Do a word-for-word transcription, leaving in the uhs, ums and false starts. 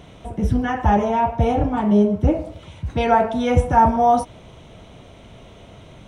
Es una tarea permanente, pero aquí estamos